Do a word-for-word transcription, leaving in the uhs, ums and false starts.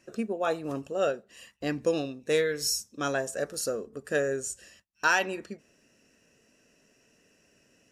people why you unplug. And boom, there's my last episode, because I needed people